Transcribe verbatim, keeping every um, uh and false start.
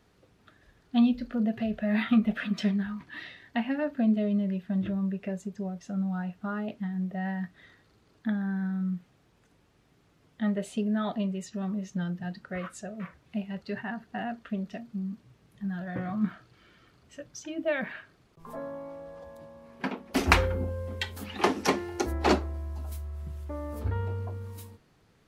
I need to put the paper in the printer now. I have a printer in a different room because it works on Wi-Fi, and uh, um, and the signal in this room is not that great, so I had to have a printer in another room. So see you there.